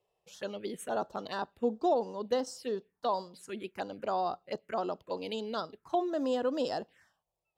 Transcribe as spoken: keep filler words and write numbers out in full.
och visar att han är på gång. Och dessutom så gick han en bra, ett bra lopp gången innan. Kommer mer och mer.